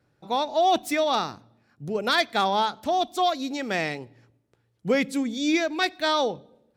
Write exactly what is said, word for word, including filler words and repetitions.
có ô chiếu à bùa nái cầu à thô cho y như mèng về chủ ý mấy cầu